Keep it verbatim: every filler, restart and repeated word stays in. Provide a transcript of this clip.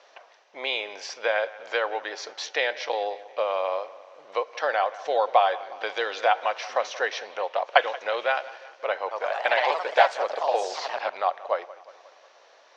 means that there will be a substantial uh, vote turnout for Biden, that there's that much frustration built up. I don't know that, but I hope that. And I hope that that's what the polls have not quite